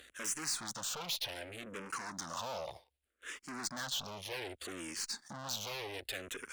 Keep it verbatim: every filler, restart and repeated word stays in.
As this was the first time he'd been called to the hall, he was naturally very pleased, and was very attentive.